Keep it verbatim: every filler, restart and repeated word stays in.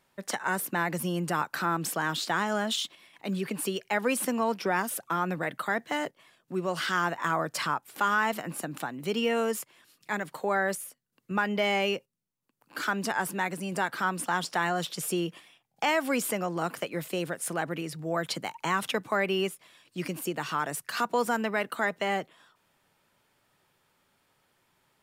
to usmagazine.com slash stylish, and you can see every single dress on the red carpet. We will have our top five and some fun videos. And of course, Monday, come to usmagazine.com slash stylish to see every single look that your favorite celebrities wore to the after parties. You can see the hottest couples on the red carpet,